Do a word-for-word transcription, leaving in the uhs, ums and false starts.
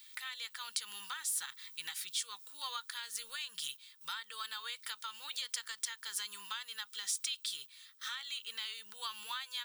Serikali ya kaunti ya Mombasa inafichua kuwa wakazi wengi bado wanaweka pamoja takataka za nyumbani na plastiki, hali inayoibua mwanya